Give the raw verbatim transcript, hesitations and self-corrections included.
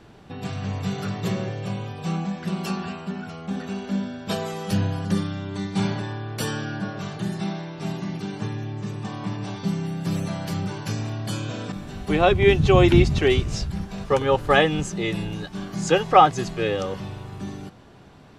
We hope you enjoy these treats from your friends in Saint Francisville.